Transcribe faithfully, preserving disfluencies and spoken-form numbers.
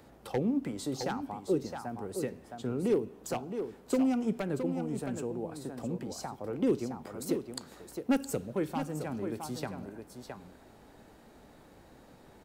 同比是下滑 二点三 percent， 是六兆。中央一般的公共预算收入啊，是同比下滑了 六点五 percent。那怎么会发生这样的一个迹象呢？